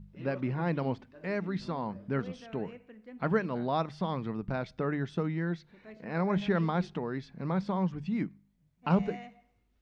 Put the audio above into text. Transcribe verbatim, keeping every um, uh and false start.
that behind almost every song, there's a story. I've written a lot of songs over the past thirty or so years, and I want to share my stories and my songs with you. I hope that